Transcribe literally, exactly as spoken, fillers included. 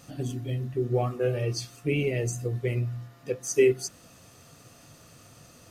Husband to wander as free as the wind that saves.